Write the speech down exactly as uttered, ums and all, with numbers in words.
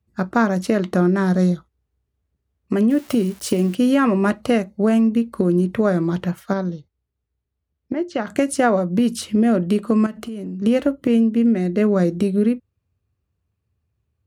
Apar achiel ton ariyo. Manyo tich chieng' gi yamo matek weng' dhi konyi tuoyo matafali. Me chake cha awa abich me odiko matin liero piny bi mede y digri